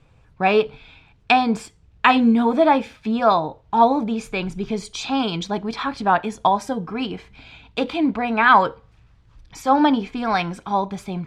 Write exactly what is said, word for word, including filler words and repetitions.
right? And I know that I feel all of these things because change, like we talked about, is also grief. It can bring out so many feelings all at the same